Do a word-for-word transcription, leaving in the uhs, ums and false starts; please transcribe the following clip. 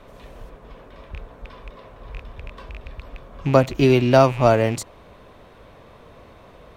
But you will love her and